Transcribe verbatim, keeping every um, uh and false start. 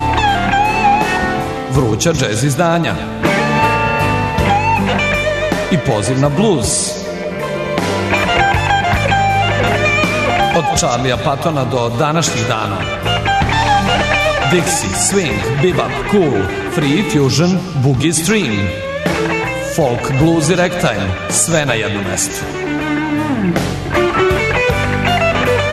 Vruća džez izdanja i poziv na bluz od Charlija Pattona do današnjih dana. Dixie, swing, bebop, cool, free fusion, boogie stream, folk, blues i ragtime, sve na jednom mestu.